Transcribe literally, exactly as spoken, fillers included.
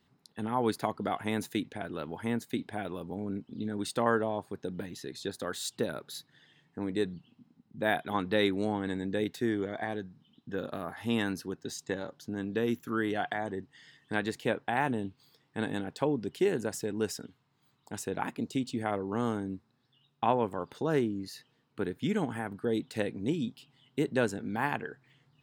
and I always talk about hands, feet, pad level, hands, feet, pad level. And, you know, we started off with the basics, just our steps. And we did that on day one. And then day two, I added the uh, hands with the steps. And then day three, I added, and I just kept adding. And, and I told the kids, I said, listen, I said, I can teach you how to run all of our plays, but if you don't have great technique, it doesn't matter.